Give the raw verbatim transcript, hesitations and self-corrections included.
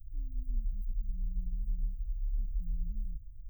นี่มันวันหยุดราชการนะรู้ยังหยุดยาวด้วย